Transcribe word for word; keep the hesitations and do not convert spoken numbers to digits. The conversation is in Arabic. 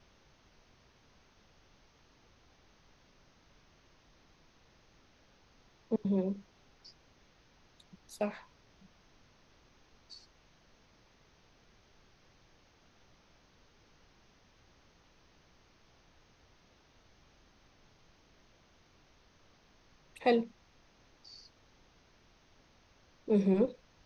مهم. صح. حلو. مهم.